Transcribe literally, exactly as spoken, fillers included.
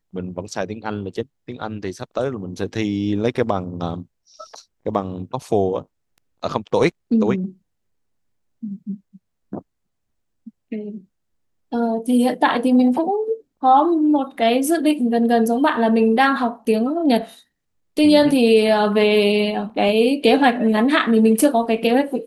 mình vẫn xài tiếng Anh là chính. Tiếng Anh thì sắp tới là mình sẽ thi lấy cái bằng ờ, cái bằng TOEFL á. À, không, TOEIC Ừ. TOEIC Ừ. Ok. Ờ, thì hiện tại thì mình cũng có một cái dự định gần gần giống bạn là mình đang học tiếng Nhật. Tuy Ừ nhiên hứ. thì ờ, về cái kế hoạch ngắn hạn thì mình chưa có cái kế hoạch cụ